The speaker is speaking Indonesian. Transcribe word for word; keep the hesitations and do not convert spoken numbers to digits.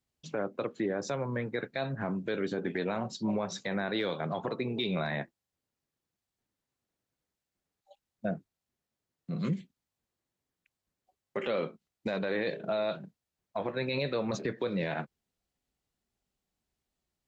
sudah terbiasa memikirkan hampir bisa dibilang semua skenario kan, overthinking lah ya. Nah, mm-hmm. Betul. Nah dari uh, overthinking itu meskipun ya